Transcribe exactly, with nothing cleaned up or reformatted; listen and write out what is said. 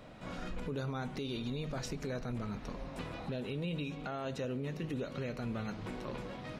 udah mati kayak gini pasti kelihatan banget tuh. Dan ini di uh, jarumnya tuh juga kelihatan banget tuh.